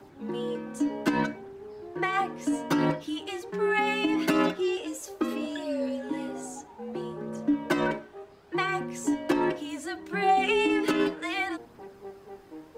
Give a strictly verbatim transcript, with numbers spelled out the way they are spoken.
Meet Max, he is brave, he is fearless. Meet Max, he's a brave little